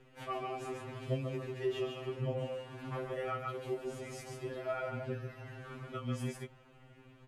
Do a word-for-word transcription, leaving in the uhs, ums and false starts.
Não existe